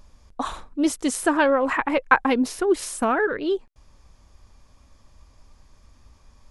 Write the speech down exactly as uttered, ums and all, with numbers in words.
Oh, Mister Cyril, I, I I'm so sorry.